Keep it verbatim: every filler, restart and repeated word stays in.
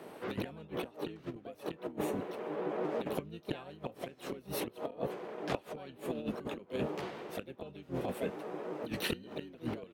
Les gamins du quartier jouent au basket ou au foot. Les premiers qui arrivent en fait choisissent le sport. Parfois ils font que cloper. Ça dépend des jours en fait. Ils crient et ils rigolent.